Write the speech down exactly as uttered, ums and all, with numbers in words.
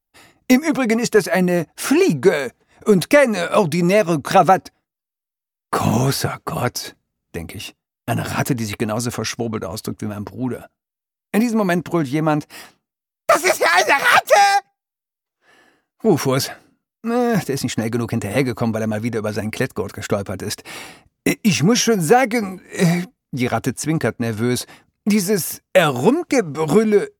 Im Übrigen ist das eine Fliege und keine ordinäre Krawatte. Großer Gott, denke ich. Eine Ratte, die sich genauso verschwurbelt ausdrückt wie mein Bruder. In diesem Moment brüllt jemand, »Das ist ja eine Ratte!« Rufus. Der ist nicht schnell genug hinterhergekommen, weil er mal wieder über seinen Klettgurt gestolpert ist. »Ich muss schon sagen,« die Ratte zwinkert nervös, »dieses Herumgebrülle